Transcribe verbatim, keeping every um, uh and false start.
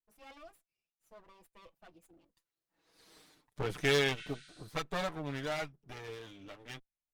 sociales sobre este fallecimiento. Pues que, que o sea, toda la comunidad del ambiente